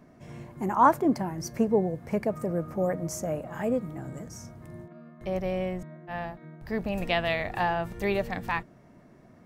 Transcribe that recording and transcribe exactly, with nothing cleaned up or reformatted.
And oftentimes people will pick up the report and say, I didn't know this. It is a grouping together of three different factors.